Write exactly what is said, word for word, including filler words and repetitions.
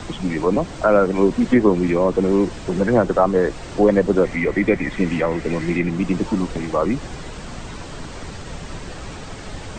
ရှိတယ်ပေါ့နော်အဲ့ဒါကျွန်တော်တို့ပြီးပြည်စုံပြီးတော့ကျွန်တော်တို့ဟိုမနေ့ကတည်းကမဲ့ပွဲနဲ့ပတ်သက်ပြီးတော့ဒီတက်ဒီအဆင့်ပြီးအောင်ကျွန်တော်မီဒီမီတင်တစ်ခုလုပ်နေပါပြီ